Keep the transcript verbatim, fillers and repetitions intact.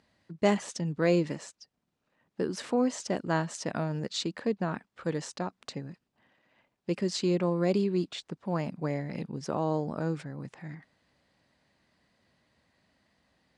the best and bravest, but was forced at last to own that she could not put a stop to it, because she had already reached the point where it was all over with her.